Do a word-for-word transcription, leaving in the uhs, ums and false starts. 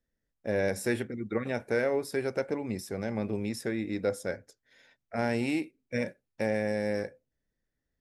É, seja pelo drone até, ou seja até pelo míssil, né? Manda um míssil e, e dá certo. Aí, é, é,